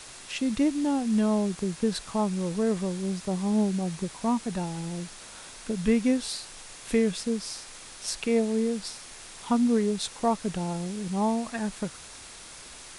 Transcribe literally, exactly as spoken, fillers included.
She did not know that this Congo River was the home of the crocodile, the biggest, fiercest, scariest, hungriest crocodile in all Africa.